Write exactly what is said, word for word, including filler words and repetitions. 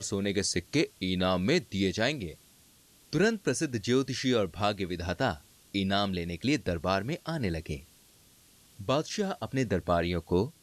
सोने के सिक्के इनाम में दिए जाएंगे। तुरंत प्रसिद्ध ज्योतिषी और भाग्य विधाता इनाम लेने के लिए दरबार में आने लगे। बादशाह अपने दरबारियों को